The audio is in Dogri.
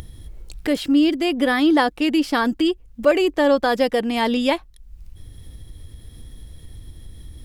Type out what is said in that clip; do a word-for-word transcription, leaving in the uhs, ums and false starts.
कश्मीर दे ग्रांईं लाके दी शांति बड़ी तरोताजा करने आह्‌ली ऐ।